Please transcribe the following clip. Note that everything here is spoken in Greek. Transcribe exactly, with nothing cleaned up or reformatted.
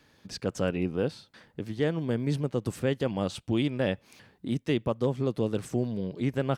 τις κατσαρίδες. Βγαίνουμε εμείς με τα τουφέκια μας που είναι είτε η παντόφλα του αδερφού μου, είτε ένα